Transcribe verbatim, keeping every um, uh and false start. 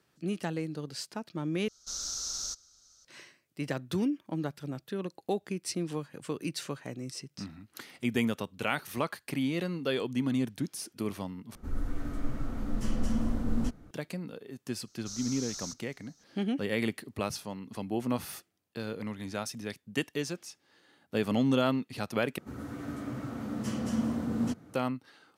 niet alleen door de stad, maar mede die dat doen, omdat er natuurlijk ook iets, in voor, voor, iets voor hen in zit. Mm-hmm. Ik denk dat dat draagvlak creëren, dat je op die manier doet, door van trekken, het is op, het is op die manier dat je kan bekijken. Hè? Mm-hmm. Dat je eigenlijk in plaats van, van bovenaf uh, een organisatie die zegt, dit is het, dat je van onderaan gaat werken aan